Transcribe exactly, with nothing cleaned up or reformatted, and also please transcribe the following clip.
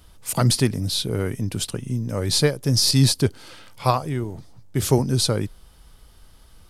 fremstillingsindustrien, og især den sidste har jo befundet sig i